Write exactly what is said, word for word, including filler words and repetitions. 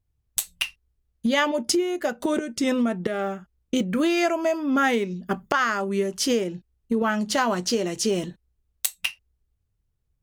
Yamo tye ka kodo tin mada idwiro me mail apar wiye acel i wang cawa acel acel.